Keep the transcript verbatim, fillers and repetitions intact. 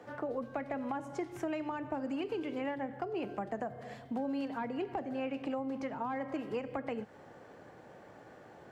உட்பட்ட மஸ்ஜித் சுலைமான் பகுதியில் இன்று நிலநடுக்கம் ஏற்பட்டது. பூமியின் அடியில் பதினேழு கிலோமீட்டர் ஆழத்தில் ஏற்பட்ட